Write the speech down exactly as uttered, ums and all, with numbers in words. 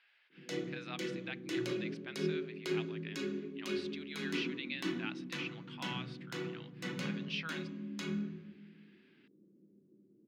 because obviously that can get really expensive. If you have like a, you know, a studio you're shooting in, that's additional cost, or, you know, have insurance.